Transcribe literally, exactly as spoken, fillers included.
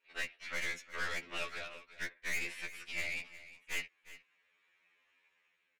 Like Twitter's current logo for thirty-six K.